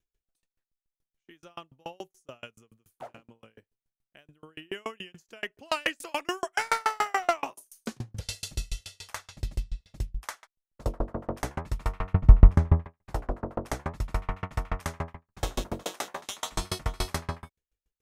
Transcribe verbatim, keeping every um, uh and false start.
She's on both sides of the family, and the reunions take place on her ass!